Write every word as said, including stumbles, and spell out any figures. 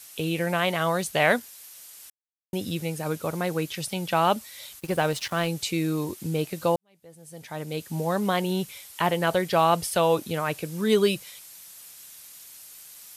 eight or nine hours there. In the evenings, I would go to my waitressing job because I was trying to make a go of my business and try to make more money at another job. So, you know, I could really